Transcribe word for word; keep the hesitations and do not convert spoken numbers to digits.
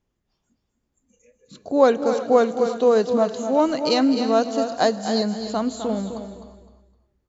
сколько сколько стоит смартфон эм двадцать один samsung